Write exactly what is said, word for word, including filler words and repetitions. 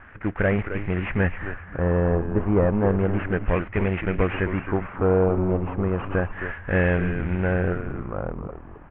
ukraińskich mieliśmy dwie, mieliśmy Polskę, mieliśmy bolszewików, mieliśmy jeszcze